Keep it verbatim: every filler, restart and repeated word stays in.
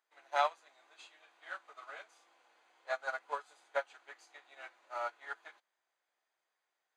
housing in this unit here for the rinse. And then, of course, this has got your big skid unit uh, here,